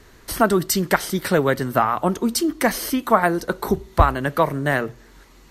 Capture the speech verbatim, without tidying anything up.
nad wyt ti'n gallu clywed yn dda, ond wyt ti'n gallu gweld y cwpan yn y gornel?